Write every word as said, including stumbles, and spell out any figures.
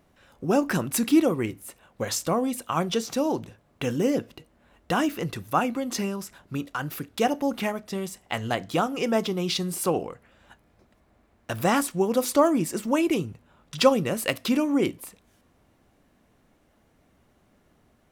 Welcome to Keto Reads, where stories aren't just told, they're lived. Dive into vibrant tales, meet unforgettable characters, and let young imaginations soar. A vast world of stories is waiting. Join us at Keto Reads.